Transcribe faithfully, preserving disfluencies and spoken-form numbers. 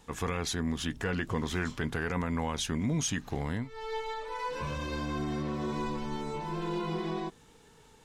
La frase musical y conocer el pentagrama no hace un músico, ¿eh?